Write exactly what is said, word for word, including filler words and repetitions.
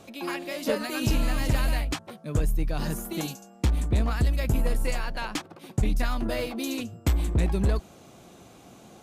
छीनना चाहता है मैं बस्ती का हस्ती, मैं मालूम का किधर से आता पीछा बेबी मैं तुम लोग